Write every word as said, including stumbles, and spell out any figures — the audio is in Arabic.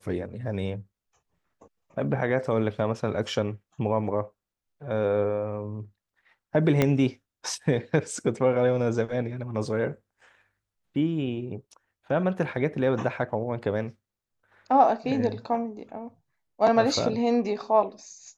يعني يعني بحب حاجات أقول لك أنا مثلا الأكشن مغامرة. أه... بحب الهندي بس بس كنت بتفرج عليه وأنا زمان يعني وأنا صغير. في فاهم أنت الحاجات اللي هي بتضحك عموما كمان. اه اكيد أه... الكوميدي اه. وانا ماليش ف... في الهندي خالص.